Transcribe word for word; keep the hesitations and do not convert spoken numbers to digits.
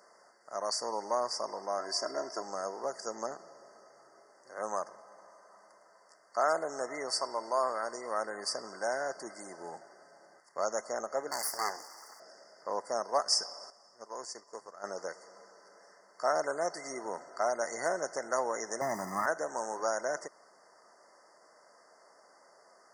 رسول الله صلى الله عليه وسلم ثم أبو بكر ثم عمر. قال النبي صلى الله عليه وعلى وسلم لا تجيبوا، وهذا كان قبل الإسلام فهو كان رأس من رؤوس الكفر آنذاك. قال لا تجيبوه، قال إهانة له وإذلالا وعدم مبالاة